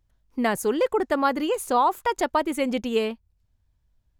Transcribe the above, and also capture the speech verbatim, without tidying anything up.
நான் சொல்லிக் கொடுத்த மாதிரியே சாஃப்ட்டா சப்பாத்தி செஞ்சுட்டியே...